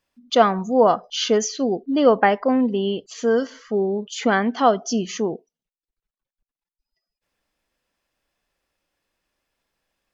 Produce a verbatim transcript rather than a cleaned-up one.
掌握时速六百公里磁浮全套技术。